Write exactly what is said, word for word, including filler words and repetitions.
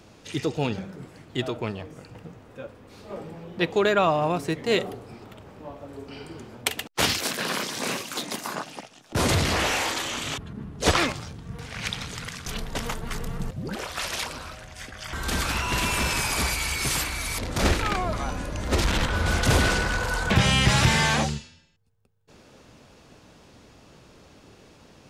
糸こんにゃく糸こんにゃくでこれらを合わせて